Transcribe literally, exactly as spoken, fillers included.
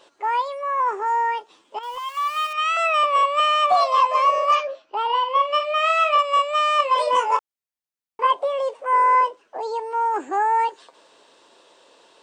কই মোহর লা লা লা লা লা লা লা লা টেলিফোন ওই মোহর